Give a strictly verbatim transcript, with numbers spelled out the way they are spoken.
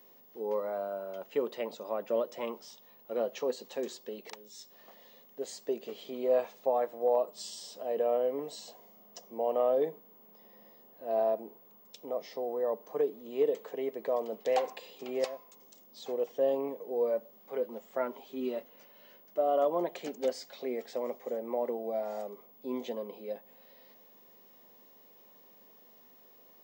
or uh, fuel tanks or hydraulic tanks. I've got a choice of two speakers. This speaker here, five watts, eight ohms, mono. Um, not sure where I'll put it yet. It could either go on the back here, sort of thing, or put it in the front here. But I want to keep this clear because I want to put a model um, engine in here.